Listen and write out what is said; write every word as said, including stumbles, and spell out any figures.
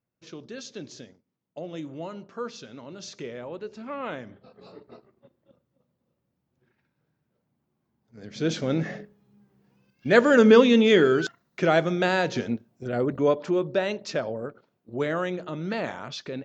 social distancing. Only one person on a scale at a time. There's this one. Never in a million years could I have imagined that I would go up to a bank teller wearing a mask and